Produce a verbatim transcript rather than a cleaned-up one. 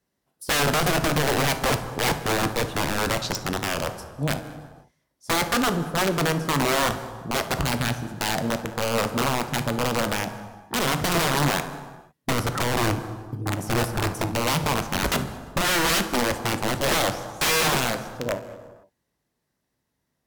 So those are the people that you have to work for, unfortunately, that's just kind of how it works. Yeah. So I thought before we get into more what the podcast is about and what the goal is, maybe I'll talk a little bit about, I don't know, kind of around that. It was a cold one in Madison, Wisconsin, but I thought it was Wisconsin. But I like Wisconsin, like the rest. So I was to work.